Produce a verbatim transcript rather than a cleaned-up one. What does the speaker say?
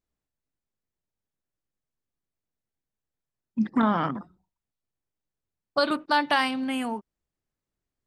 हाँ, पर उतना टाइम नहीं होगा।